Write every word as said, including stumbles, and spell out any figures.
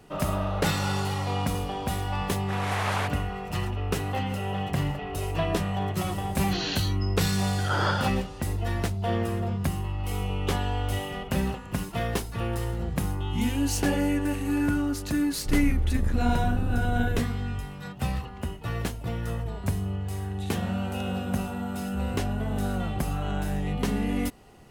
You say the hill's too steep to climb.